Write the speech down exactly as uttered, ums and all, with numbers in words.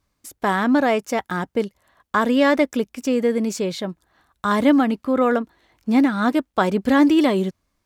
Spammer അയച്ച ആപ്പിൽ അറിയാതെ ക്ലിക്ക് ചെയ്തതിന് ശേഷം അരമണിക്കൂറോളം ഞാൻ ആകെ പരിഭ്രാന്തിയിലായിരുന്നു.